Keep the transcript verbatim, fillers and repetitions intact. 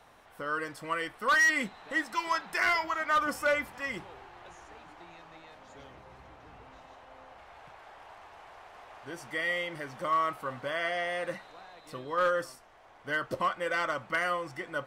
Third and twenty-three. He's going down with another safety. This game has gone from bad to worse. They're punting it out of bounds, getting a